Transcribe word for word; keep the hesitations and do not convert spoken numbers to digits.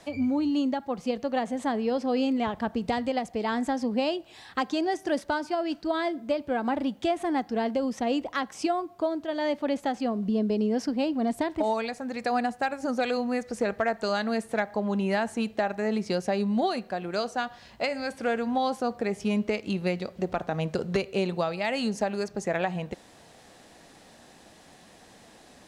Muy linda, por cierto, gracias a Dios, hoy en la capital de la Esperanza, Sujei, aquí en nuestro espacio habitual del programa Riqueza Natural de U S A I D, Acción contra la Deforestación. Bienvenido, Sujei, buenas tardes. Hola, Sandrita, buenas tardes. Un saludo muy especial para toda nuestra comunidad, sí, tarde deliciosa y muy calurosa en nuestro hermoso, creciente y bello departamento de El Guaviare, y un saludo especial a la gente